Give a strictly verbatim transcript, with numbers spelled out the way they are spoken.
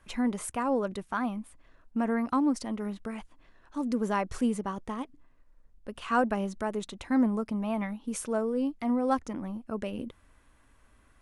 turned a scowl of defiance, muttering almost under his breath, "I'll do as I please about that." But cowed by his brother's determined look and manner, he slowly and reluctantly obeyed.